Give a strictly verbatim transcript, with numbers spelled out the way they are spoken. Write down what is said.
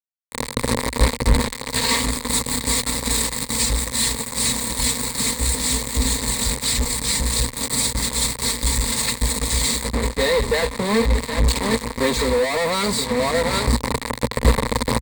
Okay, at that point, at that point, race for the water house, the water house.